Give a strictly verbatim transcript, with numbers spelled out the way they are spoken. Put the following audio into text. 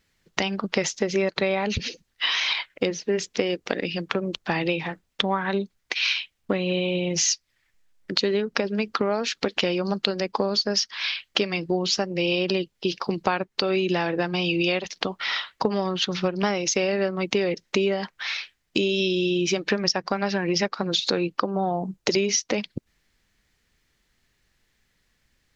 tengo que este sí es real. Es este, por ejemplo, mi pareja actual. Pues yo digo que es mi crush porque hay un montón de cosas que me gustan de él y, y comparto y la verdad me divierto, como su forma de ser es muy divertida y siempre me saca una sonrisa cuando estoy como triste.